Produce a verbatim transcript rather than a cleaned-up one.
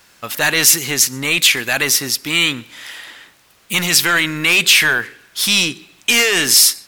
If that is his nature, that is his being, in his very nature, he is